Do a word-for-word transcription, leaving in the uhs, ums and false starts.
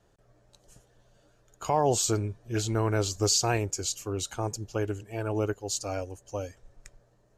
Carlsen is known as "The Scientist" for his contemplative and analytical style of play.